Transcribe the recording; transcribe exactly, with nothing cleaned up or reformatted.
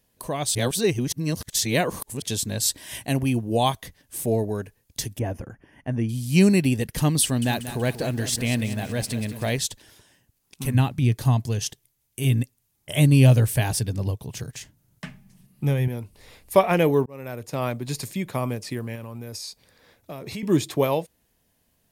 cross consciousness, and we walk forward together. And the unity that comes from that, that correct understanding, understanding, that resting in Christ, cannot be accomplished in any other facet in the local church. No, amen. I know we're running out of time, but just a few comments here, man, on this. Uh, Hebrews twelve,